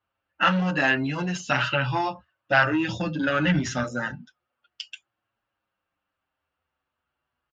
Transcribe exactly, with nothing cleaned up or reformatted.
اما در میان صخره‌ها برای خود لانه می‌سازند.